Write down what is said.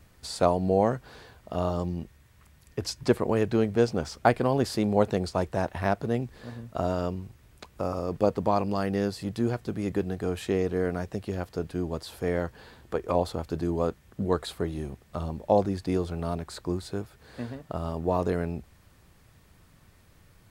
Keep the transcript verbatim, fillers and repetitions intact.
sell more. Um, it's a different way of doing business. I can only see more things like that happening. Mm-hmm. um, uh, but the bottom line is you do have to be a good negotiator, and I think you have to do what's fair, but you also have to do what works for you. Um, all these deals are non-exclusive. Mm-hmm. uh, while they're in